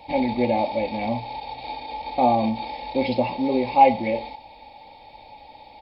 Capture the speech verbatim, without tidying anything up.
under grit out right now, um, which is a really high grit.